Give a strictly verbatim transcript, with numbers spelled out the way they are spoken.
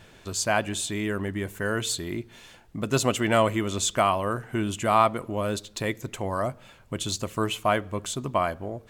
a Sadducee or maybe a Pharisee. But this much we know, he was a scholar whose job it was to take the Torah, which is the first five books of the Bible,